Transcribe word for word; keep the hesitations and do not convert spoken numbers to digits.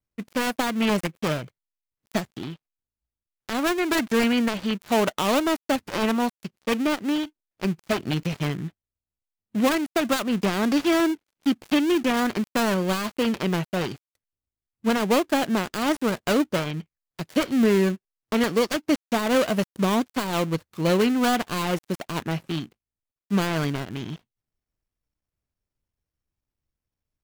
It terrified me as a kid. Chucky. I remember dreaming that he'd told all of my stuffed animals to kidnap me and take me to him. Once they brought me down to him, he pinned me down and started laughing in my face. When I woke up, my eyes were open, I couldn't move, and it looked like the shadow of a small child with glowing red eyes was at my feet, smiling at me.